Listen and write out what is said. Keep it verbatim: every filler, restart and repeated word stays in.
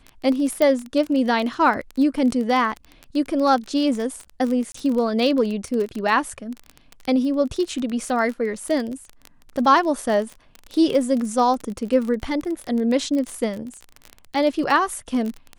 and he says, give me thine heart. You can do that. You can love Jesus, at least he will enable you to if you ask him, and he will teach you to be sorry for your sins. The Bible says, he is exalted to give repentance and remission of sins. And if you ask him,